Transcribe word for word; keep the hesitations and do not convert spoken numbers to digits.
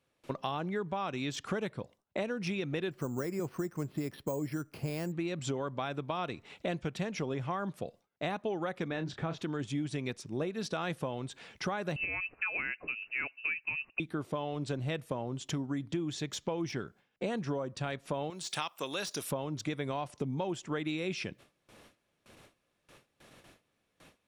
on your body is critical. Energy emitted from radio frequency exposure can be absorbed by the body and potentially harmful. Apple recommends customers using its latest iPhones try the speakerphones and headphones to reduce exposure. Android-type phones top the list of phones giving off the most radiation.